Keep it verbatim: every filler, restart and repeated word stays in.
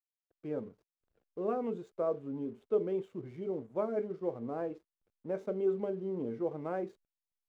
pena. Lá nos Estados Unidos também surgiram vários jornais nessa mesma linha, jornais